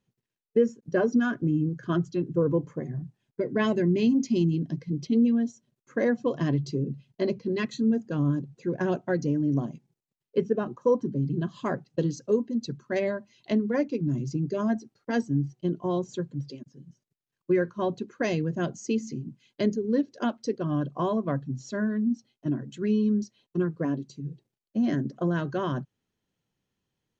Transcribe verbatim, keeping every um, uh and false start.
This does not mean constant verbal prayer, but rather maintaining a continuous, prayerful attitude and a connection with God throughout our daily life. It's about cultivating a heart that is open to prayer and recognizing God's presence in all circumstances. We are called to pray without ceasing and to lift up to God all of our concerns and our dreams and our gratitude, and allow God